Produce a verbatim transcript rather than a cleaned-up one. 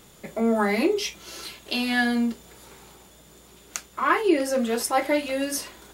orange, and I use them just like I use